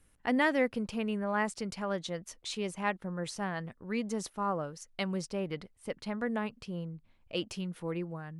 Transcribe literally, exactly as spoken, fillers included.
Another, containing the last intelligence she has had from her son, reads as follows and was dated September nineteenth, eighteen forty-one.